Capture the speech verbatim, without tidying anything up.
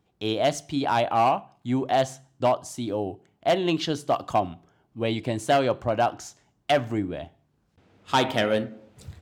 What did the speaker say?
aspirus dot co, and linkshirt dot com, where you can sell your products everywhere. Hi Karen.